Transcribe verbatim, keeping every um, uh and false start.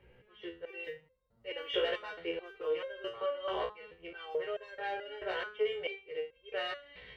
وجود داره. پیدا شدن مسیرها، رویان رودخانه‌ها، آبیاری معابر رو در بر داره و همچنین مهرگیری و